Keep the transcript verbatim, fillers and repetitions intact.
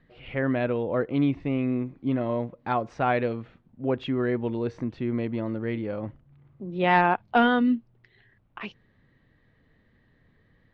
hair metal or anything, you know, outside of what you were able to listen to maybe on the radio? Yeah, um, I